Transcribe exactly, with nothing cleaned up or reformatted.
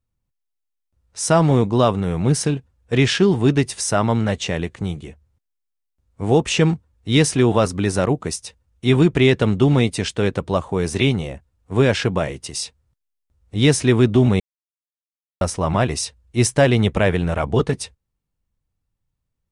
Самую главную мысль решил выдать в самом начале книги. В общем, если у вас близорукость, и вы при этом думаете, что это плохое зрение, вы ошибаетесь. Если вы думаете, что сломались и стали неправильно работать,